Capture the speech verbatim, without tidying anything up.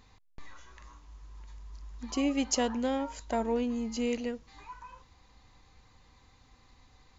девять одна второй недели